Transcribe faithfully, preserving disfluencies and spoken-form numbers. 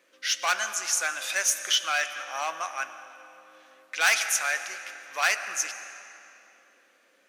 spannen sich seine festgeschnallten Arme an. Gleichzeitig weiten sich